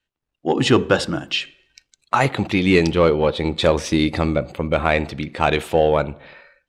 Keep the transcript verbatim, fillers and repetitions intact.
What was your best match? I completely enjoyed watching Chelsea come back from behind to beat Cardiff four one.